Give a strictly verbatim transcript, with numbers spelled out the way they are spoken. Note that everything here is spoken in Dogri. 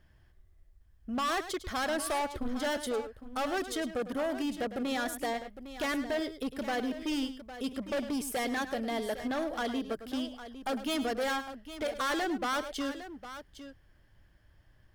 मार्च ठारां सौ ठुंजा च अवध च बद्रोह गी दब्बने आस्तै कैंपबेल इक बारी फ्ही इक बड्डी सैना कन्नै लखनऊ आह्‌ली बक्खी अग्गें बधेआ ते आलमबाग च